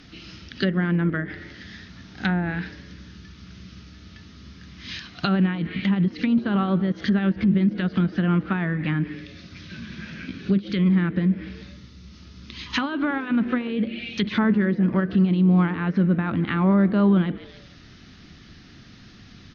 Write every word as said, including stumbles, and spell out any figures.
Good round number. Uh, oh, and I had to screenshot all of this because I was convinced I was going to set it on fire again, which didn't happen. However, I'm afraid the charger isn't working anymore as of about an hour ago when I